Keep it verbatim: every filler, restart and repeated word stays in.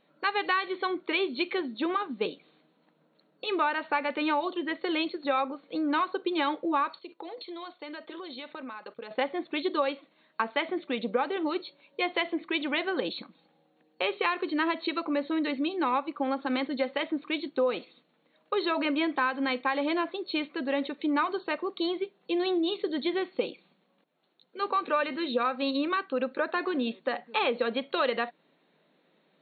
Na verdade, são três dicas de uma vez. Embora a saga tenha outros excelentes jogos, em nossa opinião, o ápice continua sendo a trilogia formada por Assassin's Creed dois, Assassin's Creed Brotherhood e Assassin's Creed Revelations. Esse arco de narrativa começou em dois mil e nove com o lançamento de Assassin's Creed dois. O jogo é ambientado na Itália renascentista durante o final do século quinze e no início do dezesseis. No controle do jovem e imaturo protagonista, Ezio Auditore da